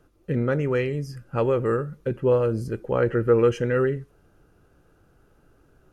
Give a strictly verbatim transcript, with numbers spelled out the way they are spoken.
In many ways, however, it was quite revolutionary.